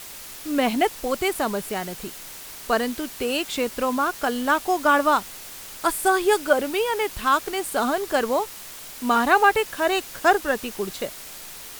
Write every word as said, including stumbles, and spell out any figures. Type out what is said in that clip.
મહેનત પોતે સમસ્યા નથી, પરંતુ તે ક્ષેત્રોમાં કલાકો ગાળવા, અસહ્ય ગરમી અને થાકને સહન કરવો, મારા માટે ખરેખર પ્રતિકૂળ છે.